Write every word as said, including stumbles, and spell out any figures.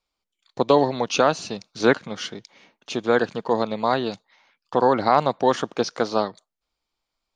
По довгому часі, зиркнувши, чи в дверях нікого немає, король Гано пошепки сказав: